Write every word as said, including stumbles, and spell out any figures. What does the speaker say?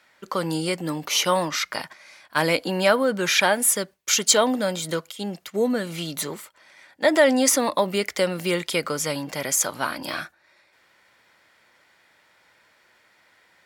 tylko nie jedną książkę, ale i miałyby szansę przyciągnąć do kin tłumy widzów, nadal nie są obiektem wielkiego zainteresowania.